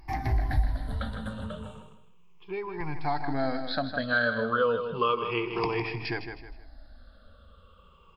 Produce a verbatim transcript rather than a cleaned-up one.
Today we're going to talk about something I have a real love-hate relationship